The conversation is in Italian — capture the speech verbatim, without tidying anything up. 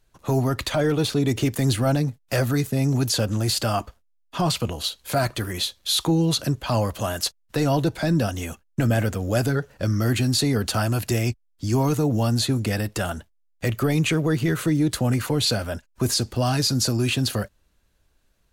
who work tirelessly to keep things running, everything would suddenly stop. Hospitals, factories, schools, and power plants, they all depend on you. No matter the weather, emergency, or time of day, you're the ones who get it done. At Grainger, we're here for you twenty-four seven with supplies and solutions for